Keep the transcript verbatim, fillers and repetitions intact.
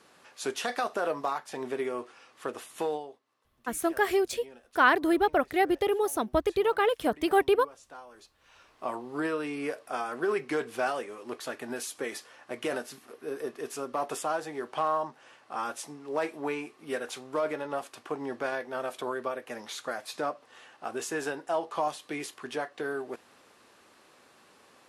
So check out that unboxing video for the full. आशंका हेउछि car धोइबा प्रक्रिया भितर मो संपत्तिटीर काले क्षति घटिबो. A really, uh, really good value. It looks like in this space. Again, it's it, it's about the size of your palm. Uh, it's lightweight, yet it's rugged enough to put in your bag, not have to worry about it getting scratched up. Uh, this is an L C O S based projector with